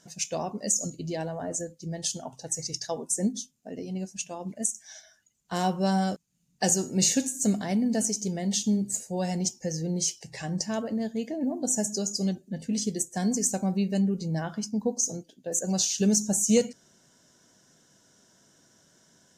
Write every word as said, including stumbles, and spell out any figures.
verstorben ist und idealerweise die Menschen auch tatsächlich traurig sind, weil derjenige verstorben ist. Aber also mich schützt zum einen, dass ich die Menschen vorher nicht persönlich gekannt habe in der Regel. Ne? Das heißt, du hast so eine natürliche Distanz. Ich sag mal, wie wenn du die Nachrichten guckst und da ist irgendwas Schlimmes passiert.